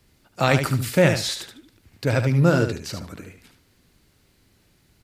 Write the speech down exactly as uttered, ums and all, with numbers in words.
I confessed to having murdered somebody.